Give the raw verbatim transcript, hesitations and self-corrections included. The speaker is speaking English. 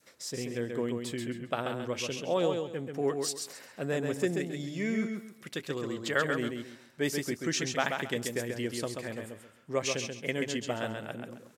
saying they're going to ban Russian oil imports, and then within the E U, particularly Germany, basically pushing back against the idea of some kind of Russian energy ban and